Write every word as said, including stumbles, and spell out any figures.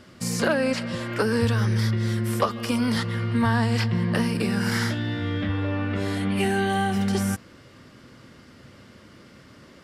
Side, but I'm fucking mad at you. You love to